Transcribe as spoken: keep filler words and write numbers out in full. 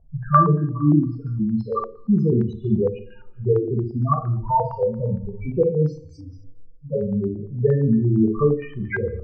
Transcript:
kind of agrees with me, so easily distinguished that it is not impossible in some future instances that you, then you approach the church